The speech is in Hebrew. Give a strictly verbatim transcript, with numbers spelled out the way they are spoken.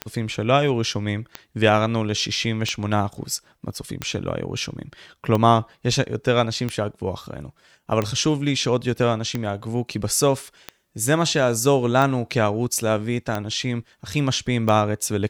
הצופים שלא היו רשומים, וירדנו ל-שישים ושמונה אחוז מהצופים שלא היו רשומים. כלומר, יש יותר אנשים שיעקבו אחרינו. אבל חשוב לי שעוד יותר אנשים יעקבו, כי בסוף זה מה שיעזור לנו כערוץ להביא את האנשים הכי משפיעים בארץ,